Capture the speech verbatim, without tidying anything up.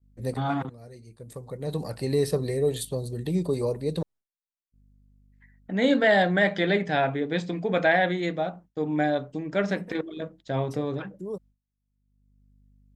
देखने के हाँ। बाद आ रही है, कंफर्म करना है तुम अकेले ये सब ले रहे हो रिस्पॉन्सिबिलिटी की, कोई और भी है तुम? नहीं, मैं मैं अकेला ही था अभी, बस तुमको बताया अभी ये बात, तो मैं तुम कर सकते हो मतलब चाहो तो अगर।